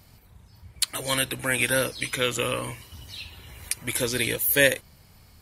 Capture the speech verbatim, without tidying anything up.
I wanted to bring it up because uh, because of the effect